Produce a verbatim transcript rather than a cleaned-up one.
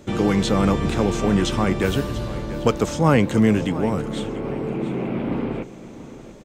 goings on out in California's high desert, but the flying community was.